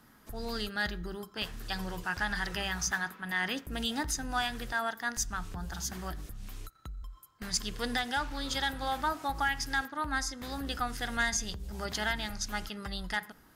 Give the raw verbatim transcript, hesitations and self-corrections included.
puluh lima ribu rupiah, yang merupakan harga yang sangat menarik mengingat semua yang ditawarkan smartphone tersebut. Meskipun tanggal peluncuran global Poco X enam Pro masih belum dikonfirmasi, kebocoran yang semakin meningkat